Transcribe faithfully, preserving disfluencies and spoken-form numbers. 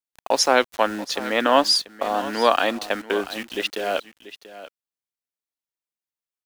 Außerhalb von Temenos war nur ein Tempel südlich der